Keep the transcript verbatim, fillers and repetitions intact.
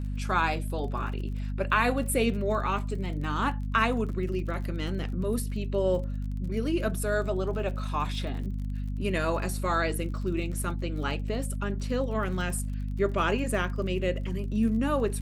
try full body. But I would say more often than not, I would really recommend that most people really observe a little bit of caution, you know, as far as including something like this until or unless your body is acclimated and you know it's